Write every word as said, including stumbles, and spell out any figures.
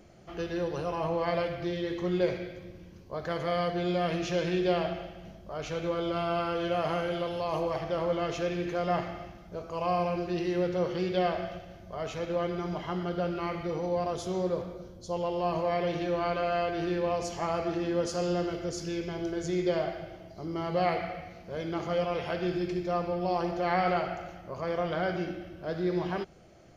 ليظهره على الدين كله وكفى بالله شهيدا، وأشهد أن لا إله إلا الله وحده لا شريك له إقرارا به وتوحيدا، وأشهد أن محمدًا عبده ورسوله صلى الله عليه وعلى آله وأصحابه وسلم تسليمًا مزيدا. أما بعد، فإن خير الحديث كتاب الله تعالى، وخير الهدي هدي محمد